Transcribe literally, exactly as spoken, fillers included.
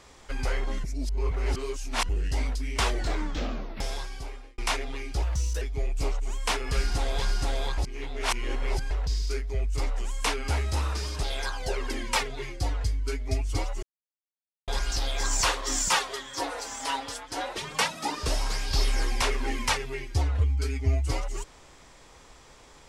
They gon' touch the ceiling. They gon' touch the ceiling. They gon' touch the